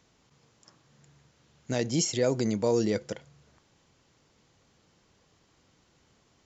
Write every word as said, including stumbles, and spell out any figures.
найди сериал ганнибал лектор